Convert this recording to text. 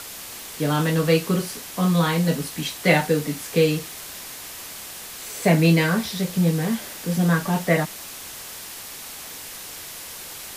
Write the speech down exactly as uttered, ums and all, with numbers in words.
Děláme nový kurz online, nebo spíš terapeutický seminář, řekněme. To znamená taková terapie.